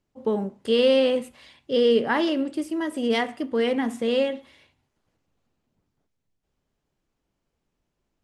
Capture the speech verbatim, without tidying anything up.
ponqués, eh, ay, hay muchísimas ideas que pueden hacer.